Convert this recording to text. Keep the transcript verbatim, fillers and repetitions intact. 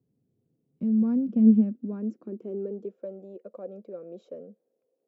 And one can have one's contentment differently according to your mission.